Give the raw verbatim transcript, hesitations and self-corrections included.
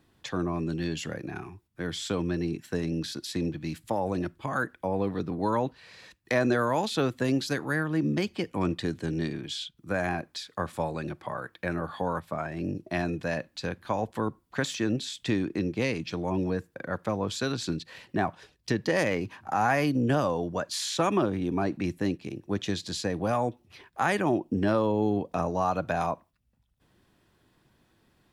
turn on the news right now. There's so many things that seem to be falling apart all over the world. And there are also things that rarely make it onto the news that are falling apart and are horrifying, and that uh, call for Christians to engage along with our fellow citizens. Now, today, I know what some of you might be thinking, which is to say, well, I don't know a lot about